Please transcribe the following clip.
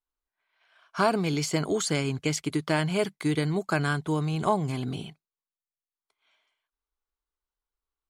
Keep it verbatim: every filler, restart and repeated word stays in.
Harmillisen usein keskitytään herkkyyden mukanaan tuomiin ongelmiin.